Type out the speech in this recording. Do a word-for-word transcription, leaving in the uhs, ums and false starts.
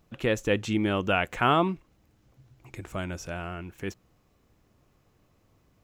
podcast at gmail dot com. You can find us on Facebook.